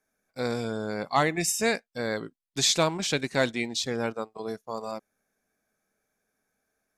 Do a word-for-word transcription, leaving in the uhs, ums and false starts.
Eee, ailesi eee, dışlanmış radikal dini şeylerden dolayı falan abi.